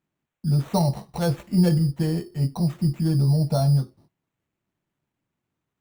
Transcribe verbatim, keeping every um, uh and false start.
Le centre, presque inhabité, est constitué de montagnes.